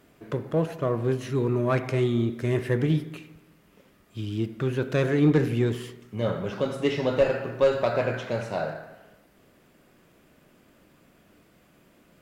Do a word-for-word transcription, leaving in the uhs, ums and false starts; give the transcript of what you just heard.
Propósito, às vezes não há quem, quem a fabrique e depois a terra embreviou-se. Não, mas quando se deixa uma terra de propósito para a terra descansar?